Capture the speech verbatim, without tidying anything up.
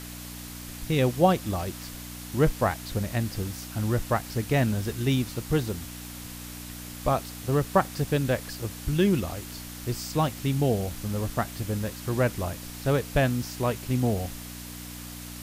Here white light refracts when it enters and refracts again as it leaves the prism, but the refractive index of blue light is slightly more than the refractive index for red light, so it bends slightly more.